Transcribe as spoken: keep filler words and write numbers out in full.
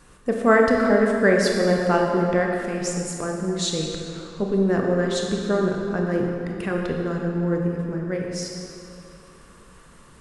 Therefore I took heart of grace when I thought of my dark face and sparkling shape, hoping that when I should be grown up I might be counted not unworthy of my race.